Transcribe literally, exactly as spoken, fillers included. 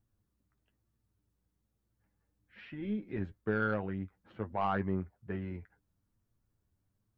She is barely surviving the